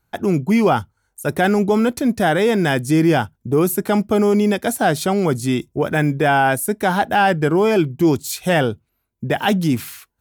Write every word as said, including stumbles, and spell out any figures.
haɗin gwiwa tsakanin gwamnatin tarayyar Najeriya da wasu kamfanoni na ƙasashen waje waɗanda suka haɗa da Royal Dutch Shell da Agif